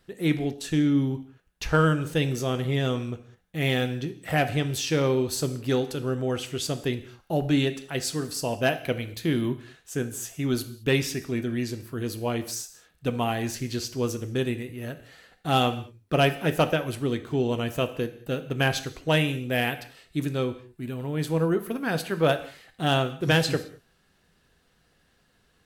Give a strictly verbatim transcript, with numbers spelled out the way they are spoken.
able to turn things on him and have him show some guilt and remorse for something, albeit I sort of saw that coming too, since he was basically the reason for his wife's demise. He just wasn't admitting it yet. Um, but I, I thought that was really cool, and I thought that the, the Master playing that, even though we don't always want to root for the Master, but uh, the Master